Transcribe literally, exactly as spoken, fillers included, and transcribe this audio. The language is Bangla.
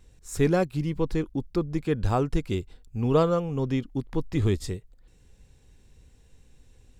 সেলা গিরিপথের উত্তর দিকের ঢাল থেকে নুরানং নদীর উৎপত্তি হয়েছে।